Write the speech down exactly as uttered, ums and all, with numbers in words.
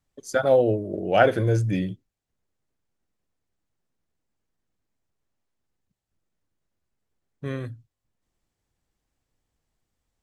بس انا وعارف الناس دي. مم.